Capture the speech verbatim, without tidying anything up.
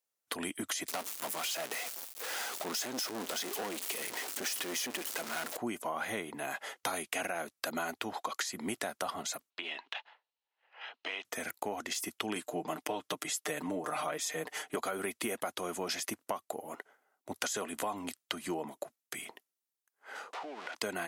tuli yksi tappava säde. Kun sen suuntasi oikein, pystyi sytyttämään kuivaa heinää tai käräyttämään tuhkaksi mitä tahansa pientä. Peter kohdisti tulikuuman polttopisteen muurahaiseen, joka yritti epätoivoisesti pakoon, mutta se oli vangittu juomakuppiin. Hulda tönäisi